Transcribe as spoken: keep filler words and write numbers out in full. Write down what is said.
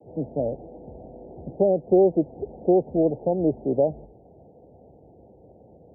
So, the plant pours its source water from this river